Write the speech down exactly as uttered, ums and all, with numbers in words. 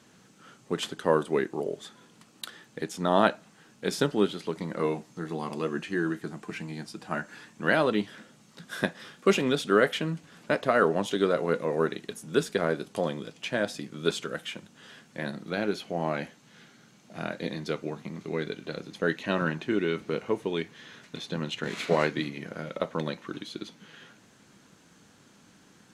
which the car's weight rolls. It's not as simple as just looking, oh, there's a lot of leverage here because I'm pushing against the tire. In reality, pushing this direction, that tire wants to go that way already. It's this guy that's pulling the chassis this direction. And that is why uh, it ends up working the way that it does. It's very counterintuitive, but hopefully this demonstrates why the uh, upper link produces.